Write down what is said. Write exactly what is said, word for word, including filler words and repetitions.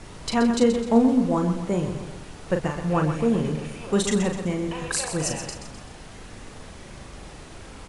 tempted only one thing, but that one thing was to have been exquisite.